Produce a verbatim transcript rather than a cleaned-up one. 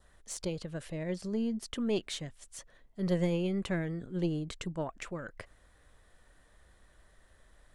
State of affairs leads to makeshifts, and they in turn lead to botch work.